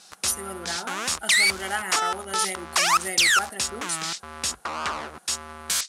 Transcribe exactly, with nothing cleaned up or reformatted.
ser valorada es valorarà a raó de zero coma zero quatre punts